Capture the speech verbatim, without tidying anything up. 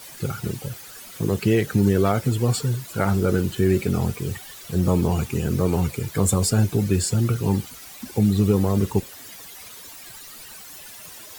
terugneemt. Van oké, okay, ik moet mijn lakens wassen, vragen ze dat in twee weken nog een keer. En dan nog een keer, en dan nog een keer. Ik kan zelfs zeggen tot december, want om de zoveel maanden kop